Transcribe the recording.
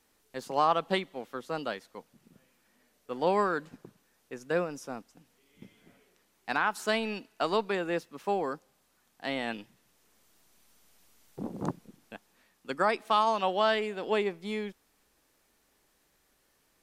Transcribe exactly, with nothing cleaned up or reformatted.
It's a lot of people for Sunday school. The Lord is doing something. And I've seen a little bit of this before, and the great falling away that we have used